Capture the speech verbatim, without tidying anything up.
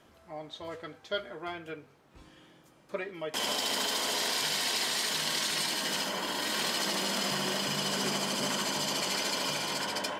on so I can turn it around and put it in my truck.